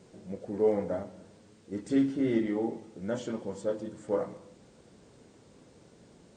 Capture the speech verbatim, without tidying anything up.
mu kulonda etteeka eryo National Consultative Forum